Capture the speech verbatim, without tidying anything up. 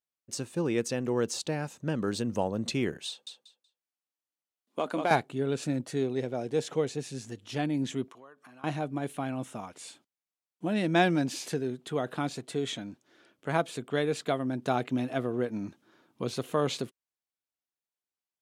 its affiliates and or its staff, members, and volunteers. Welcome back. You're listening to Lehigh Valley Discourse. This is the Jennings Report, and I have my final thoughts. One of the amendments to the to our Constitution, perhaps the greatest government document ever written, was the first of